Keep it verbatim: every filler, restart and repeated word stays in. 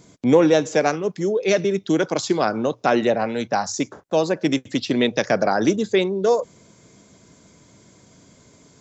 non li alzeranno più e addirittura il prossimo anno taglieranno i tassi, cosa che difficilmente accadrà. Li difendo